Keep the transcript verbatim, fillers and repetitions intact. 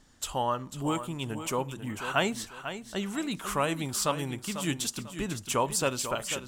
time, time working in a working job that you hate? hate? Are you really craving something that gives you just a bit of job satisfaction?